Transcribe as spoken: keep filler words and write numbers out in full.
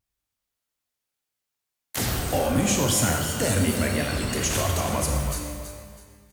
A műsorszám termékmegjelenítést tartalmazott.